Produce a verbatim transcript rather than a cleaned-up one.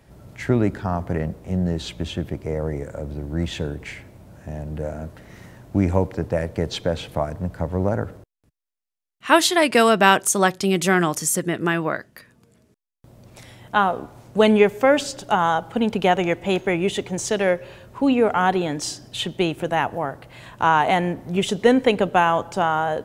truly competent in this specific area of the research, and uh, we hope that that gets specified in the cover letter. How should I go about selecting a journal to submit my work? Uh, when you're first uh, putting together your paper, you should consider who your audience should be for that work. Uh, and you should then think about uh,